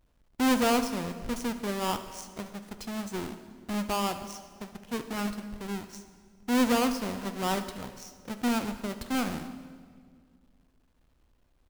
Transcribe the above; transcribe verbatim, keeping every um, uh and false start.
He was also Pussy Gallops of the Fatizzi and Bobs of the Cape Mounted Police. He was also have lied to us, if not in full time.